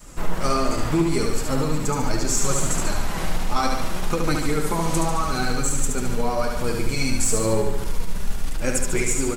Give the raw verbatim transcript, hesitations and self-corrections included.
uh, videos. I really don't. I just listen to them. I put my earphones on and I listen to them while I play the game. So that's basically what